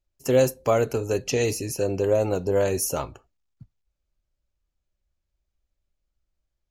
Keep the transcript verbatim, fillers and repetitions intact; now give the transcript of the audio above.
stressed part of the chassis and ran a dry sump.